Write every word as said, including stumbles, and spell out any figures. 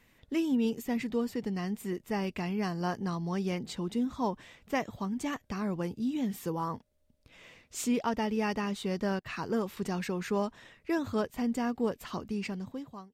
另一名三十多岁的男子在感染了脑膜炎球菌后，在皇家达尔文医院死亡。西澳大利亚大学的卡勒副教授说，任何参加过草地上的辉煌